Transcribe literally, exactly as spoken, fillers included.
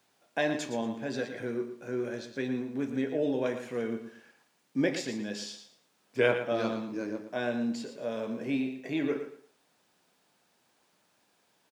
Antoine Pezek, who who has been with me all the way through mixing this. Yeah, um, yeah, yeah, yeah. And um, he he. Re-